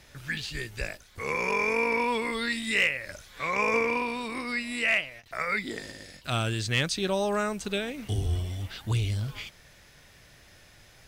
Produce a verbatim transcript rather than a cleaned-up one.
Appreciate that. Oh, yeah. Oh, yeah. Oh, yeah. Uh, is Nancy at all around today? Oh, well...